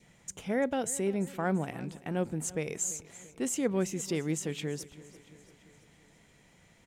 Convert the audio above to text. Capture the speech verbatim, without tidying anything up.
care about saving farmland and open space. This year, Boise State researchers